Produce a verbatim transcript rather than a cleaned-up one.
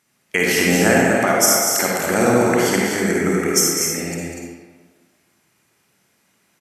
El general La Paz, capturado por Jefe de López en el